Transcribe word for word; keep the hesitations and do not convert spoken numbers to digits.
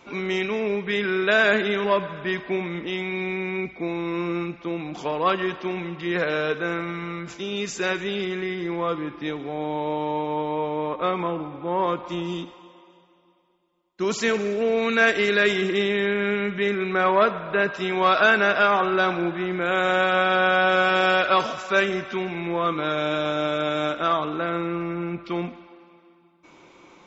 آمنوا بالله ربكم إن كنتم خرجتم جهادا في سبيلي وابتغاء مرضاتي تسرون إليهم بالمودة وأنا أعلم بما أخفيتم وما أعلنتم